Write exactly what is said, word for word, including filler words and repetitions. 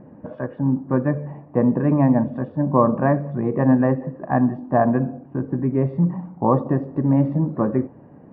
construction projects, tendering and construction contracts, rate analysis and standard specification, cost estimation, project